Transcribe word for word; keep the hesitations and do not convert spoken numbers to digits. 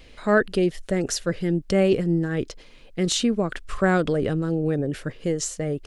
heart gave thanks for him day and night, and she walked proudly among women for his sake.